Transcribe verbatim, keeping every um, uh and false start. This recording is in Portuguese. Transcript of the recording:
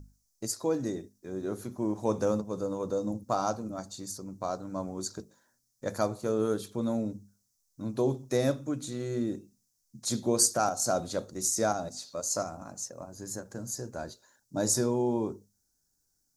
escolher. Eu, eu fico rodando, rodando, rodando, não paro no artista, não paro numa música. E acaba que eu, tipo, não, não dou o tempo de, de gostar, sabe? De apreciar, de passar, ah, sei lá, às vezes é até ansiedade. Mas eu,